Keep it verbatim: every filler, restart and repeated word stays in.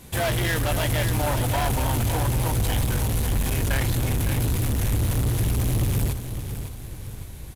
Right here, but I think that's more of a bobble on the torque, torque sensor. It's actually